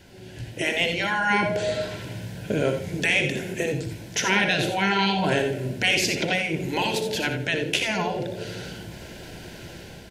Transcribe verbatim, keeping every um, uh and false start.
And in Europe, uh, they've been tried as well, and basically most have been killed.